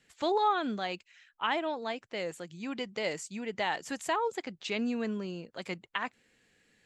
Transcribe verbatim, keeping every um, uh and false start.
full on like, I don't like this, like you did this, you did that. So it sounds like a genuinely like an act